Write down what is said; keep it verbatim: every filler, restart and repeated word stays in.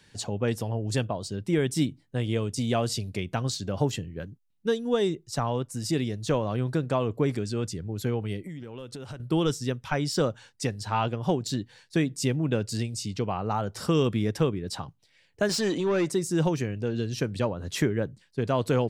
筹备总统无限宝石的第二季，那也有寄邀请给当时的候选人。那因为想要仔细的研究，然后用更高的规格制作节目，所以我们也预留了就是很多的时间拍摄、检查跟后制，所以节目的执行期就把它拉得特别特别的长。但是因为这次候选人的人选比较晚才确认，所以到最后